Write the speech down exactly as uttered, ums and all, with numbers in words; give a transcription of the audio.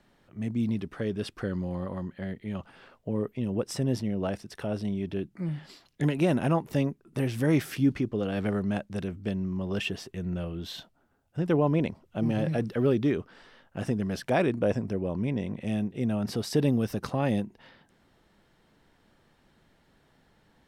maybe you need to pray this prayer more, or, or you know, or you know, what sin is in your life that's causing you to. Mm. And again, I don't think there's very few people that I've ever met that have been malicious in those. I think they're well-meaning. I mean, mm-hmm. I, I really do. I think they're misguided, but I think they're well-meaning. And you know, and so sitting with a client.